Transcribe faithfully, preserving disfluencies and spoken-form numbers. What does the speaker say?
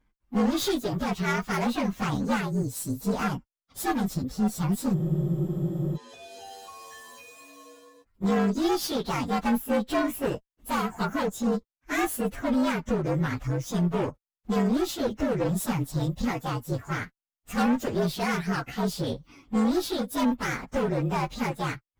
民事检调查法拉盛反亚裔袭击案，下面请听详细。纽约市长亚当斯周四在皇后区阿斯托利亚渡轮码头宣布，纽约市渡轮向前票价计划从九月十二号开始，纽约市将把渡轮的票价